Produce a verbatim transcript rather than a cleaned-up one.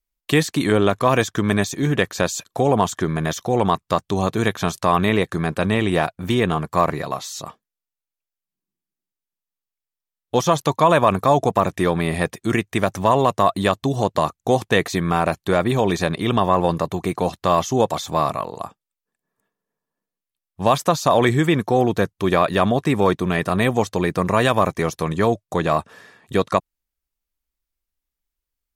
Keskiyöllä kahdeskymmenesyhdeksäs kolmaskymmeneskolmas tuhatyhdeksänsataaneljäkymmentäneljä Vienan Karjalassa. Osasto Kalevan kaukopartiomiehet yrittivät vallata ja tuhota kohteeksi määrättyä vihollisen ilmavalvontatukikohtaa Suopasvaaralla. Vastassa oli hyvin koulutettuja ja motivoituneita Neuvostoliiton rajavartioston joukkoja, jotka